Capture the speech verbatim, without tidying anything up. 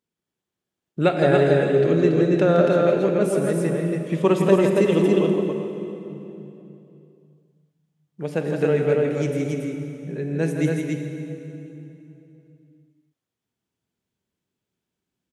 لا يعني بتقول لي ان انت في الاول بس مع ان في فرص تانية كتير غير مثلا الدرايفر ايدي الناس دي